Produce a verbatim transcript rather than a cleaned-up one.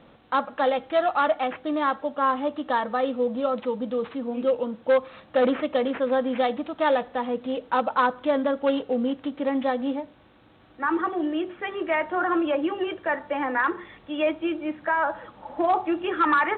अब कलेक्टर और एसपी ने आपको कहा है कि कार्रवाई होगी और जो भी दोषी होंगे उनको कड़ी से कड़ी सजा दी जाएगी, तो क्या लगता है कि अब आपके अंदर कोई उम्मीद की किरण जागी है? मैम हम उम्मीद से ही गए थे और हम यही उम्मीद करते हैं मैम कि ये चीज इसका हो, क्योंकि हमारे